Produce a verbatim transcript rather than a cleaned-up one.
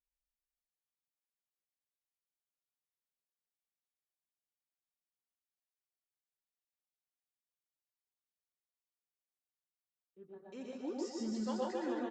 Écoute, il me semble que non.